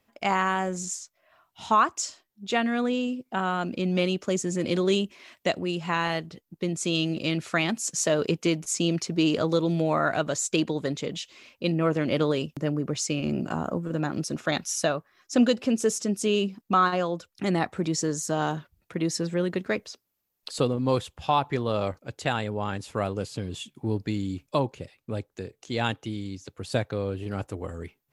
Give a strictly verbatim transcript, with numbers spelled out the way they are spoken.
as hot generally um, in many places in Italy that we had been seeing in France. So it did seem to be a little more of a stable vintage in northern Italy than we were seeing uh, over the mountains in France. So some good consistency, mild, and that produces uh, produces really good grapes. So the most popular Italian wines for our listeners will be okay, like the Chiantis, the Proseccos. You don't have to worry.